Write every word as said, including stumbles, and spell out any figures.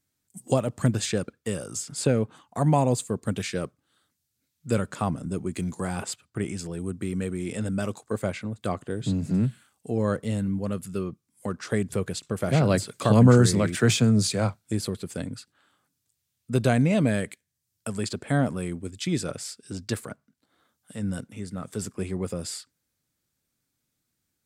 what apprenticeship is. So our models for apprenticeship that are common, that we can grasp pretty easily, would be maybe in the medical profession with doctors, mm-hmm. or in one of the more trade-focused professions. Yeah, like plumbers, electricians, yeah. These sorts of things. The dynamic, at least apparently, with Jesus is different in that he's not physically here with us